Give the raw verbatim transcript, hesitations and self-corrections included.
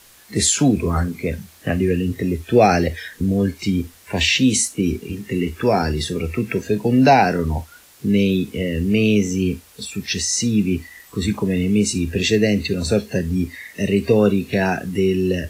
tessuto anche a livello intellettuale. Molti fascisti intellettuali soprattutto fecondarono nei eh, mesi successivi, così come nei mesi precedenti, una sorta di retorica del